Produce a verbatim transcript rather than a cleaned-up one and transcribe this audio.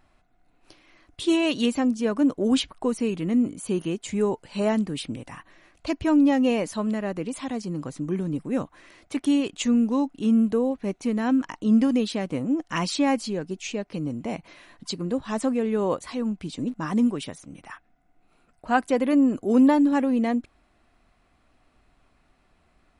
피해 예상 지역은 오십 곳에 이르는 세계 주요 해안 도시입니다. 태평양의 섬나라들이 사라지는 것은 물론이고요. 특히 중국, 인도, 베트남, 인도네시아 등 아시아 지역이 취약했는데 지금도 화석연료 사용 비중이 많은 곳이었습니다. 과학자들은 온난화로 인한